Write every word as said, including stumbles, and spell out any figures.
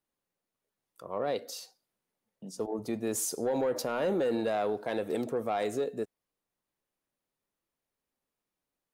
All right. So we'll do this one more time, and uh, we'll kind of improvise it. This